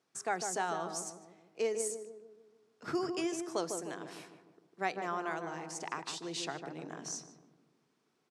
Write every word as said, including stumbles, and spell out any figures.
ask ourselves is, who is close enough right now in our lives to actually sharpening us?